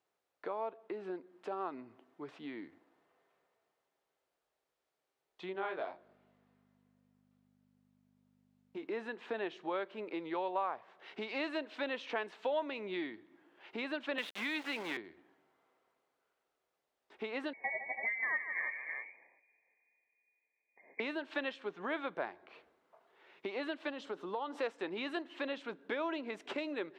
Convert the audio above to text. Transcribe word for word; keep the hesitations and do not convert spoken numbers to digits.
God isn't done with you. Do you know that? He isn't finished working in your life. He isn't finished transforming you. He isn't finished using you. He isn't, he isn't finished with Riverbank. He isn't finished with Launceston. He isn't finished with building his kingdom